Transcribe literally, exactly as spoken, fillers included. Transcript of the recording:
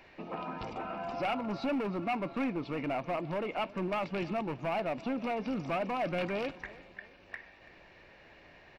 Sound of the cymbals at number three this week in our front forty, up from last week's number five, up two places. Bye bye, baby.